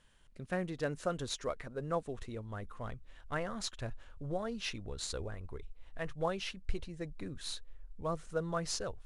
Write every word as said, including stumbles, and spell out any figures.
Confounded and thunderstruck at the novelty of my crime, I asked her why she was so angry, and why she pitied the goose rather than myself.